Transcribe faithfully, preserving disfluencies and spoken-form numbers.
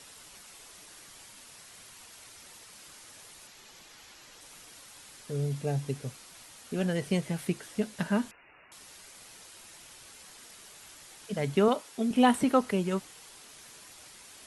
Es un clásico. Y bueno, de ciencia ficción. Ajá. Mira, yo, un clásico que yo